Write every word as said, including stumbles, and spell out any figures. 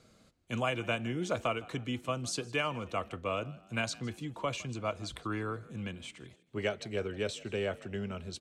In light of that news, I thought it could be fun to sit down with Doctor Budd and ask him a few questions about his career in ministry. We got together yesterday afternoon on his